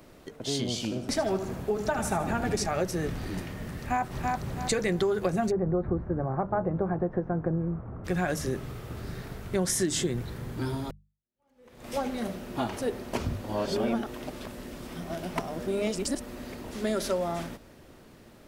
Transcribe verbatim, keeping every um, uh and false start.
持续。像我我大嫂她那个小儿子，他他九点多晚上九点多出事的嘛，他八点多还在车上跟跟他儿子用视讯。嗯。外面啊，这哦，所以好，应该没有收啊。